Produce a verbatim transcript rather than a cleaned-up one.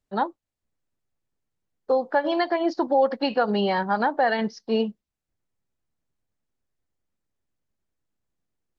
ना। तो कहीं ना कहीं सपोर्ट की कमी है है ना, पेरेंट्स की।